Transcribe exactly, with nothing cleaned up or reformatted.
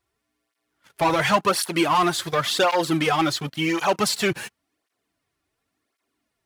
Father, help us to be honest with ourselves and be honest with you. Help us to